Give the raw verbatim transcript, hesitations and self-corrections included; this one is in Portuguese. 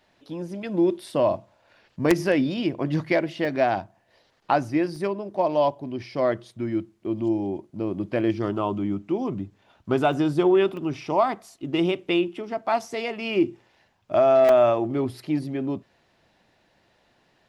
quinze minutos só. Mas aí, onde eu quero chegar, às vezes eu não coloco no Shorts do Yu- no, no, no telejornal do YouTube, mas às vezes eu entro no Shorts e de repente eu já passei ali ah, os meus quinze minutos